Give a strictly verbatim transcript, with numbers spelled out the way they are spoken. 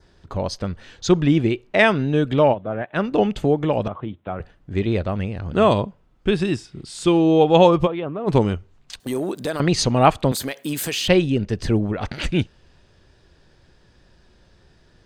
podcasten, så blir vi ännu gladare än de två glada skitar vi redan är. Hörni. Ja, precis. Så vad har vi på agendan, Tommy? Jo, denna midsommarafton som jag i och för sig inte tror att ni